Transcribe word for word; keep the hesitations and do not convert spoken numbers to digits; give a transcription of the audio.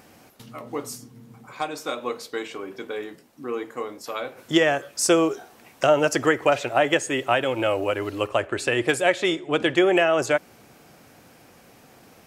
Uh, what's, how does that look spatially? Did they really coincide? Yeah, so um, that's a great question. I guess the, I don't know what it would look like per se, because actually what they're doing now is